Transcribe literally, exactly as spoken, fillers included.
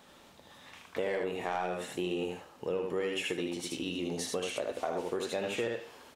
There we have the little bridge for the A T T E getting smushed by the five oh first gunship.